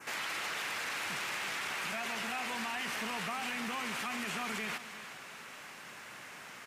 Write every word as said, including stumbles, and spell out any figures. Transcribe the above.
Brawo, brawo, maestro Barengold, panie Jorge.